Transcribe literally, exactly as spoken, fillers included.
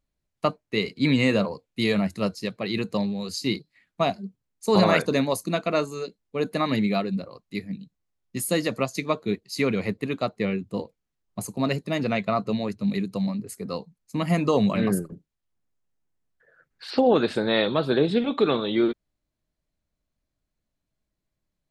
たって意味ねえだろうっていうような人たちやっぱりいると思うし、まあ、そうじゃない人でも少なからず、これって何の意味があるんだろうっていうふうに、実際じゃあプラスチックバッグ使用量減ってるかって言われると、まあ、そこまで減ってないんじゃないかなと思う人もいると思うんですけど、その辺どう思われますか？うん、そうですね。まずレジ袋の有